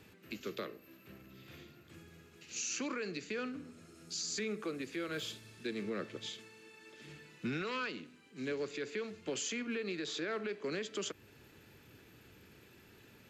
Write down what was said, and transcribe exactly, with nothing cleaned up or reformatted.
y total. Su rendición sin condiciones de ninguna clase. No hay negociación posible ni deseable con estos